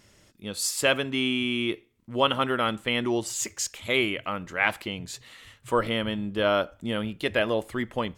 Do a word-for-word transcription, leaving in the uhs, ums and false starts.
you know, seventy-one hundred on FanDuel, six K on DraftKings for him. And, uh, you know, you get that little three-point